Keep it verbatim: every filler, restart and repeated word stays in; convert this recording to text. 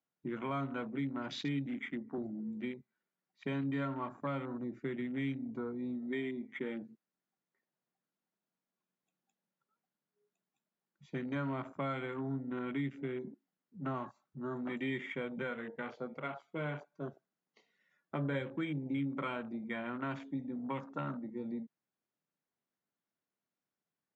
Irlanda prima sedici punti. Se andiamo a fare un riferimento invece, se andiamo a fare un riferimento, no, non mi riesce a dare casa trasferta. Vabbè, quindi in pratica è una sfida importante che l'Italia